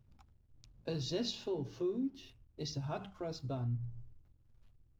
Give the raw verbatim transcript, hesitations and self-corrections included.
A zestful food is the hot cross bun.